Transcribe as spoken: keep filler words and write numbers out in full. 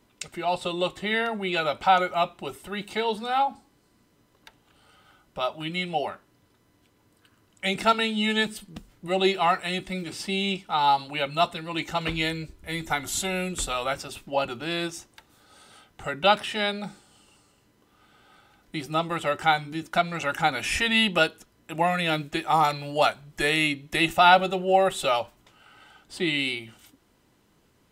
If you also looked here, we got a padded up with three kills now. But we need more. Incoming units really aren't anything to see. Um, we have nothing really coming in anytime soon, so that's just what it is. Production. These numbers are kind of, these numbers are kind of shitty, but we're only on on what day day five of the war. So, see,